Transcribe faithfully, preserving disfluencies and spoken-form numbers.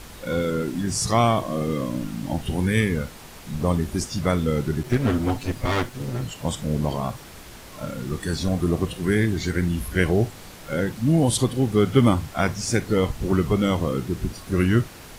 Euh, il sera euh, en tournée dans les festivals de l'été, ne le manquez pas. Je pense qu'on aura euh, l'occasion de le retrouver, Jérémy Frérot. Euh, nous, on se retrouve demain à dix-sept heures pour le bonheur de Petit Curieux.